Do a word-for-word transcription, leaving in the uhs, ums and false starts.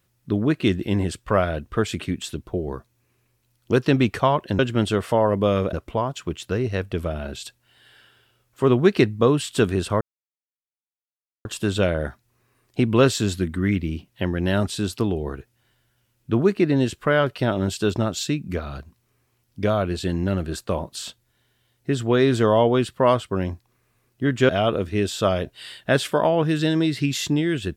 The wicked in his pride persecutes the poor. Let them be caught, and judgments are far above the plots which they have devised. For the wicked boasts of his heart's desire. He blesses the greedy and renounces the Lord. The wicked in his proud countenance does not seek God. God is in none of his thoughts. His ways are always prospering. You're just out of his sight. As for all his enemies, he sneers at